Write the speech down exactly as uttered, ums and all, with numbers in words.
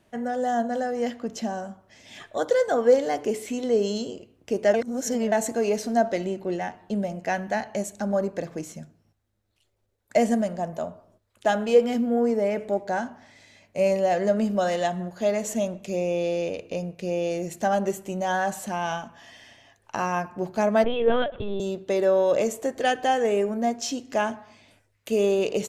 No la, no la había escuchado. Otra novela que sí leí, que tal vez no es un clásico y es una película y me encanta, es Amor y Prejuicio. Esa me encantó. También es muy de época, eh, la- lo mismo de las mujeres en que, en que estaban destinadas a, a buscar marido, y, pero este trata de una chica que